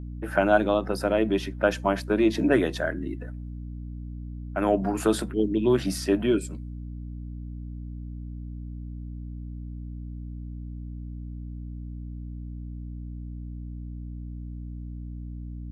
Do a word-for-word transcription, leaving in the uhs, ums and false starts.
Fener, Galatasaray, Beşiktaş maçları için de geçerliydi. Hani o Bursasporluluğu hissediyorsun.